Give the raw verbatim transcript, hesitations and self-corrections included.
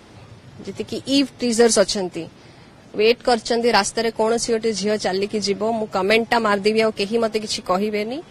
जीते कि ewe teasers अछंती wait करचंदी रास्ता रे कोन सी ओटे झियो चाली की जीवो मु कमेंट टा मार देबी आ केही मते किछि कहिबेनी